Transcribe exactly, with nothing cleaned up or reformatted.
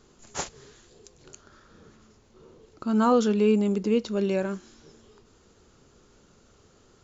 канал желейный медведь валера